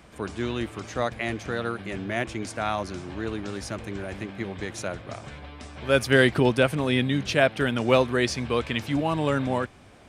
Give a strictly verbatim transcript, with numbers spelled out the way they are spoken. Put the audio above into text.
for dually, for truck and trailer in matching styles is really, really something that I think people will be excited about. Well, that's very cool. Definitely a new chapter in the Weld Racing book. And if you want to learn more,